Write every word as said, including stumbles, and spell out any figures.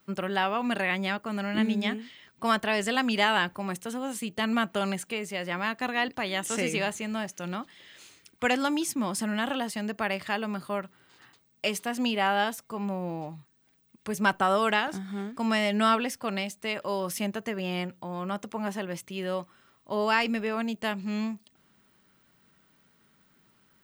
controlaba o me regañaba cuando era una uh-huh. niña, como a través de la mirada, como estos ojos así tan matones que decías, ya me va a cargar el payaso sí. si sigo haciendo esto, ¿no? Pero es lo mismo, o sea, en una relación de pareja a lo mejor estas miradas como, pues, matadoras, uh-huh. como de no hables con este, o siéntate bien, o no te pongas el vestido, o ay, me veo bonita, mm.